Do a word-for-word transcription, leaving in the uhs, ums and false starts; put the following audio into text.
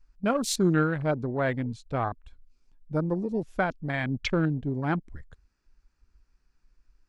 No sooner had the wagon stopped than the little fat man turned to Lampwick.